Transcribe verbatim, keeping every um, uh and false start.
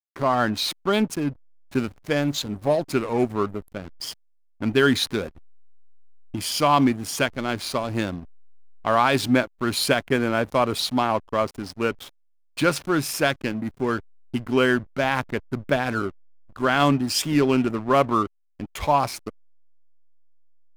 car and sprinted to the fence and vaulted over the fence. And there he stood. He saw me the second I saw him. Our eyes met for a second, and I thought a smile crossed his lips just for a second before he glared back at the batter, ground his heel into the rubber, and tossed the